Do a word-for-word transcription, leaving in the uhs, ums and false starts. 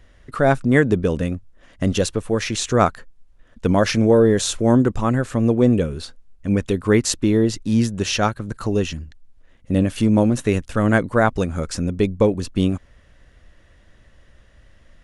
The craft neared the building, and just before she struck, the Martian warriors swarmed upon her from the windows, and with their great spears eased the shock of the collision, and in a few moments they had thrown out grappling hooks and the big boat was being